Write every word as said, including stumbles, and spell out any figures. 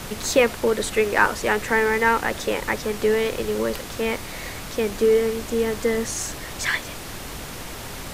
you can't pull the string out. See, I'm trying right now. I can't. I can't do it. Anyways, I can't. Can't do anything of this.